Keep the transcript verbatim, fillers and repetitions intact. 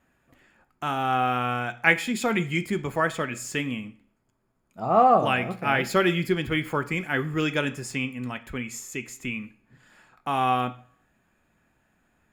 Uh, I actually started YouTube before I started singing. Oh, like okay. I started YouTube in twenty fourteen. I really got into singing in like twenty sixteen. Uh,